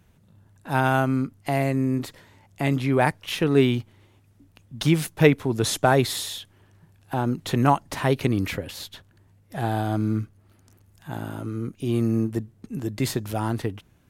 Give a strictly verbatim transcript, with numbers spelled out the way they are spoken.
um, and and you actually give people the space um, to not take an interest um, um, in the the disadvantaged